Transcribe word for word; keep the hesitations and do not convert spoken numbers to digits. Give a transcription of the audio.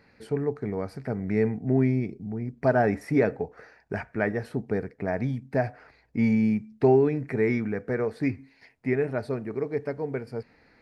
Eso es lo que lo hace también muy, muy paradisíaco. Las playas súper claritas y todo increíble. Pero sí, tienes razón. Yo creo que esta conversación